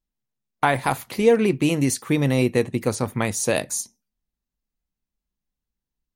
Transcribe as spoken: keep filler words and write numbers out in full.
I have clearly been discriminated because of my sex.